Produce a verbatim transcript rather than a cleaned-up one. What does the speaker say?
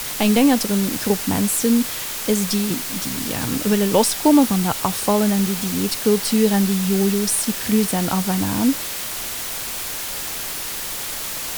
Eng dengeren groep mensen is die, die um, willen loskomen van de afvallen en die dieetcultuur en die yo-yo-cyclus en af en aan.